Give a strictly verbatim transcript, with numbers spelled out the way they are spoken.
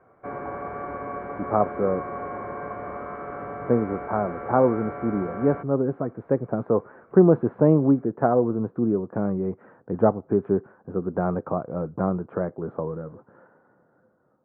He pops up. Things with Tyler. Tyler was in the studio. Yes, another. It's like the second time. So pretty much the same week that Tyler was in the studio with Kanye, they drop a picture. It's of the down the clock, uh, down the track list or whatever.